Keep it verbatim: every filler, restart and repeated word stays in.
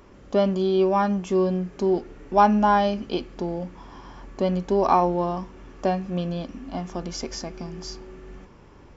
twenty one June two one nine eight two, twenty two hour ten minute and forty six Seconds.